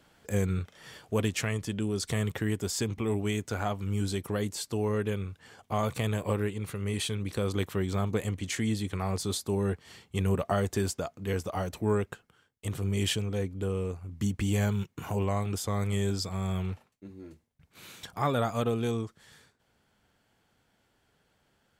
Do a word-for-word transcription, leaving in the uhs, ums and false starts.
And what they're trying to do is kind of create a simpler way to have music rights stored and all kind of other information. Because, like, for example, M P threes, you can also store, you know, the artist, the, there's the artwork information, like the B P M, how long the song is, um, mm-hmm. all of that other little